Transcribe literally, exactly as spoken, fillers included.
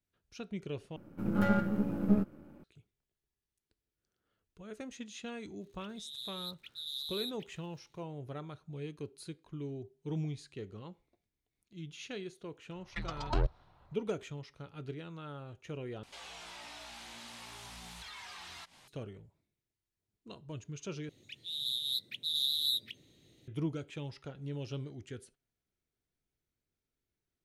Przed mikrofonem. Pojawiam się dzisiaj u Państwa z kolejną książką w ramach mojego cyklu rumuńskiego. I dzisiaj jest to książka, druga książka Adriana Ciorojana. Historią. No, bądźmy szczerzy, jest druga książka, nie możemy uciec.